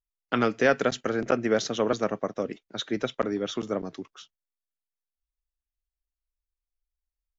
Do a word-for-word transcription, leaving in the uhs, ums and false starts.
En el teatre es presenten diverses obres de repertori, escrites per diversos dramaturgs.